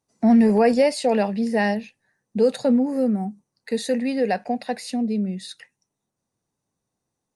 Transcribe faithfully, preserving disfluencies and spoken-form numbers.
On ne voyait sur leur visage d'autre mouvement que celui de la contraction des muscles.